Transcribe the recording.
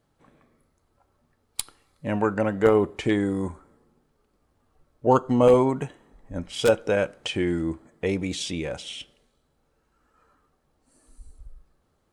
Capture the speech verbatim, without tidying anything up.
And we're going to go to work mode and set that to A B C S.